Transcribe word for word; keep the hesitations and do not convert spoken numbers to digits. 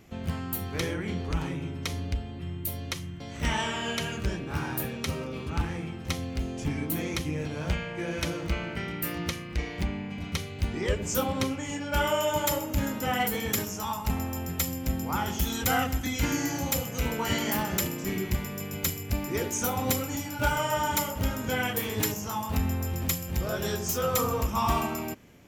very bright. Haven't I the right to make it up, girl? It's only love that is all. Why should I feel the way I do? It's only love that is all. But it's so hard